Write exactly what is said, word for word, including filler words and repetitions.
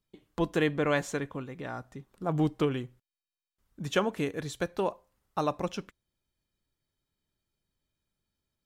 potrebbero essere collegati. La butto lì. Diciamo che rispetto all'approccio più